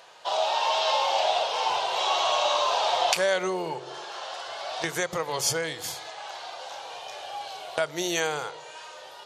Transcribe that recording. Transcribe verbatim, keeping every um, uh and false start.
Quero dizer para vocês da minha